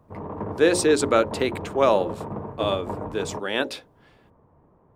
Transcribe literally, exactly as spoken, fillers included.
This is about take twelve of this rant.